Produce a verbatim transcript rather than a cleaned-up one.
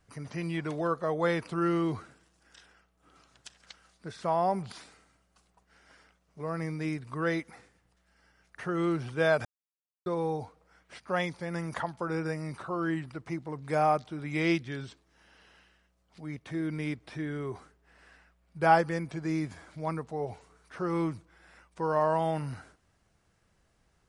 continue to work our way through the Psalms, learning these great truths that so strengthened and comforted and encouraged the people of God through the ages. We too need to dive into these wonderful truths for our own